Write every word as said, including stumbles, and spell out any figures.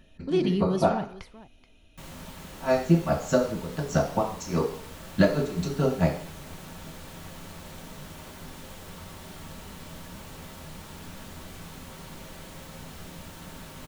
Liddy was right. Hai chiếc mặt sông của tác giả Quang Diệu là câu chuyện chúc thơ này.